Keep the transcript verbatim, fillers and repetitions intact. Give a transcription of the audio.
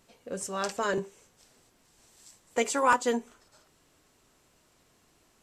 It was a lot of fun. Thanks for watching.